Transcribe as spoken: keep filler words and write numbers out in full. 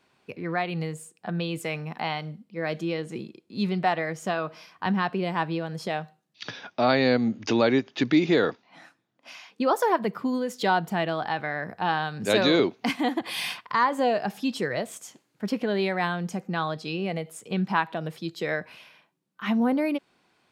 Your writing is amazing and your idea is e- even better. So I'm happy to have you on the show. I am delighted to be here. You also have the coolest job title ever. Um, so I do. As a, a futurist, particularly around technology and its impact on the future, I'm wondering